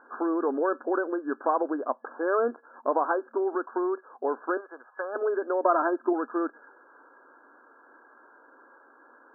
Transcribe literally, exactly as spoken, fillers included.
recruit, or more importantly, you're probably a parent of a high school recruit, or friends and family that know about a high school recruit,